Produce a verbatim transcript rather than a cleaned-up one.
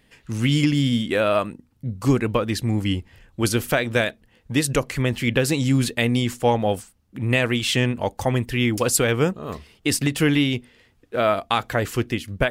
really um, good about this movie was the fact that this documentary doesn't use any form of narration or commentary whatsoever. Oh. It's literally uh, archive footage back